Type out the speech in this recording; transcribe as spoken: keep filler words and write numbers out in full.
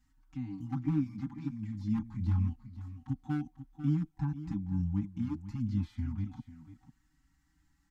ubwenge bw'ibyo ugiye kujyamo kuko iyo utateguwe iyo utigishijwe